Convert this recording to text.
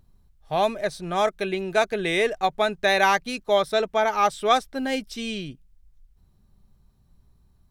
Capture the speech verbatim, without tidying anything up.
हम स्नॉर्कलिंगक लेल अपन तैराकी कौशल पर आश्वस्त नहि छी।